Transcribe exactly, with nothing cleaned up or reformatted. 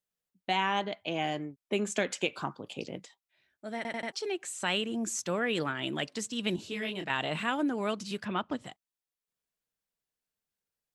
bad and things start to get complicated. Well, that, that's an exciting storyline. Like just even hearing about it. How in the world did you come up with it?